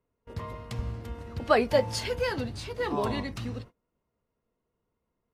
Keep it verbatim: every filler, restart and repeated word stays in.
오빠 일단 최대한 우리 최대한 어. 머리를 비우고